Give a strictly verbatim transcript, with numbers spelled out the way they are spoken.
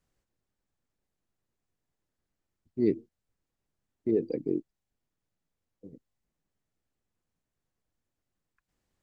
أكيد. أكيد أكيد.